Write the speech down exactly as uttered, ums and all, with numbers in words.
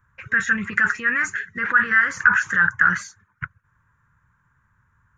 personificaciones de cualidades abstractas.